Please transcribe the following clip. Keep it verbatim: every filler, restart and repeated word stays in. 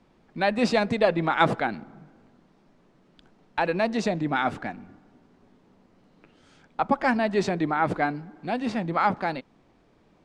Najis yang tidak dimaafkan. Ada najis yang dimaafkan. Apakah najis yang dimaafkan? Najis yang dimaafkan